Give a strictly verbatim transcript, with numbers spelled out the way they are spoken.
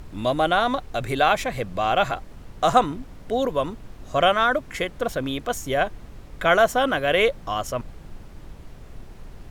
मम नाम अभिलाषहेब्बारः। अहं पूर्वं होरनाडुक्षेत्रसमीपस्य कळसनगरे आसम्।